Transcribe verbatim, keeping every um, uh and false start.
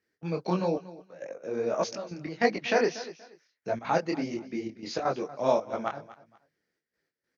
هم يكونوا آآ أصلًا بيهاجم شرس، لمّا حد بي بي بيساعده آه، لمّا حد